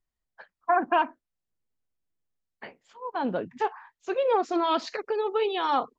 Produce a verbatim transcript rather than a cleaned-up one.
そうなんだ。じゃあ、次のその資格の分野